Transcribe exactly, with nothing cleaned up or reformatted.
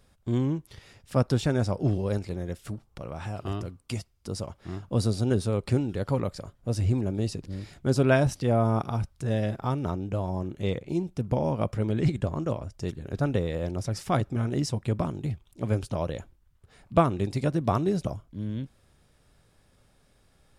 Mm. För att då kände jag så, åh, äntligen är det fotboll, vad härligt mm. och gött och så. Mm. Och så, så nu så kunde jag kolla också. Det var så himla mysigt. Mm. Men så läste jag att eh, annan dagen är inte bara Premier League-dagen då tydligen, utan det är någon slags fight mellan ishockey och bandy. Och vems dag det är. Bandyn tycker att det är bandyns dag. Mm.